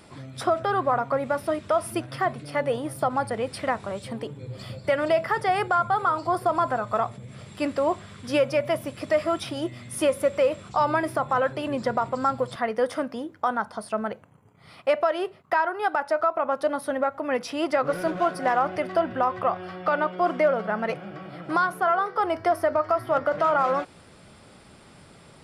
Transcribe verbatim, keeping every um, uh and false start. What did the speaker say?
छोटरू बड़ करने सहित शिक्षा दीक्षा दे समाज में छिड़ा कर तेणु लेखा जाए बापा माँ को समादर कर किंतु जी जेते शिक्षित होछि सी सेते अमଣିଷ पालटी निज बापा माँ को छाड़ी देउछंती अनाथाश्रम रे। एपरी कारुण्यवाचक प्रवचन सुनिबाकु मिलिछि जगतसिंहपुर जिलार तीर्तोल ब्लॉक कनकपुर देउल ग्राम रे। मां सरलांक नित्य सेवक स्वर्गत रावण